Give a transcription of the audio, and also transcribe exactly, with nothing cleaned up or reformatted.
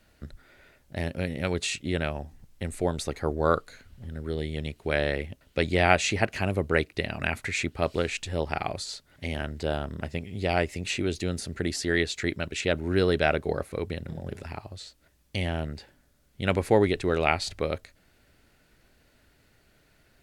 and which, you know, informs like her work in a really unique way. But yeah, she had kind of a breakdown after she published Hill House. And um, I think, yeah, I think she was doing some pretty serious treatment, but she had really bad agoraphobia and didn't want to leave the house. And, you know, before we get to her last book,